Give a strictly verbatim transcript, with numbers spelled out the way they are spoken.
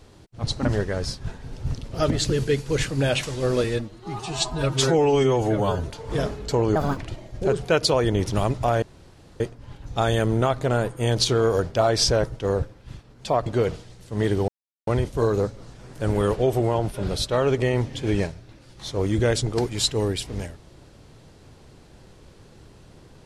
I'm here, guys. Obviously a big push from Nashville early, and you just never... Totally overwhelmed. Ever, yeah. Totally overwhelmed. That, that's all you need to know. I'm, I I am not going to answer or dissect or talk good for me to go any further, and we're overwhelmed from the start of the game to the end. So you guys can go with your stories from there.